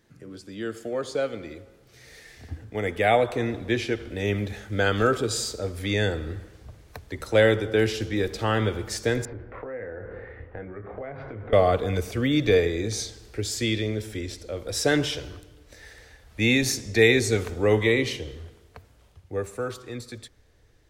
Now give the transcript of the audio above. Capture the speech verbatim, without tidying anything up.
It was the year four seventy when a Gallican bishop named Mamertus of Vienne declared that there should be a time of extensive prayer and request of God in the three days preceding the Feast of Ascension. These days of rogation were first instituted